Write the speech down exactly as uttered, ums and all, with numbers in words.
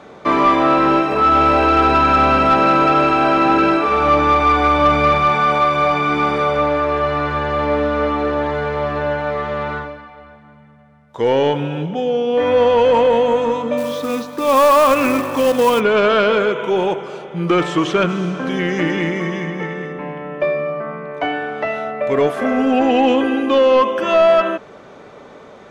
Con vos es tal como el eco de su sentir, profundo canto.